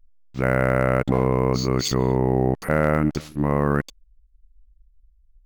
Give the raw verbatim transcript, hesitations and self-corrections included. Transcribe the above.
That was a show, and smart.